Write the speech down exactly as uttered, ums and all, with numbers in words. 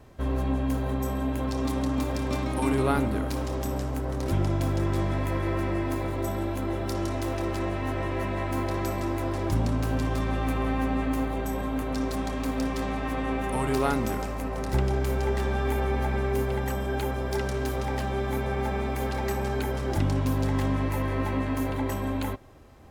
Oleander. Oleander.